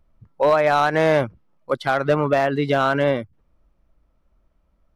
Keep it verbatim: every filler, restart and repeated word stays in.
ओ यान ओ छड़ दे मोबाइल दी जान।